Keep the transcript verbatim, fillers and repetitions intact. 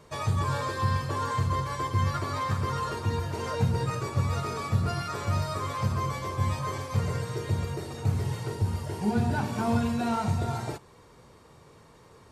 ولعها ولا